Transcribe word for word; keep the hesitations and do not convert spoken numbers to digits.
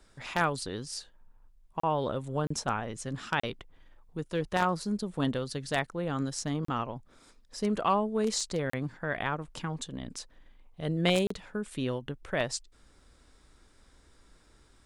houses, all of one size and height, with their thousands of windows exactly on the same model, seemed always staring her out of countenance, and made her feel depressed